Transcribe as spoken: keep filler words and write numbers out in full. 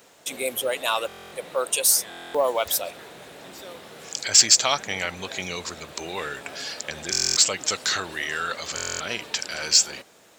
games right now that you can purchase through our website. As he's talking, I'm looking over the board, and this looks like the career of a knight as they